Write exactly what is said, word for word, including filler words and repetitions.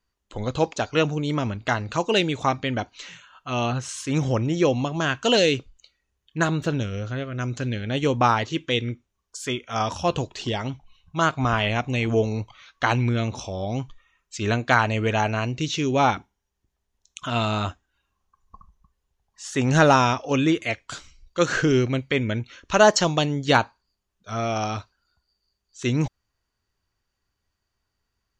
ผลกระทบจากเรื่องพวกนี้มาเหมือนกันเขาก็เลยมีความเป็นแบบเอ่อสิงหนนิยมมากๆก็เลยนำเสนอเขาเรียกว่านำเสนอนโยบายที่เป็นเอ่อข้อถกเถียงมากมายครับในวงการเมืองของศรีลังกาในเวลานั้นที่ชื่อว่าเอ่อสิงหรา Only Act ก็คือมันเป็นเหมือนพระราชบัญญัติเอ่อสิง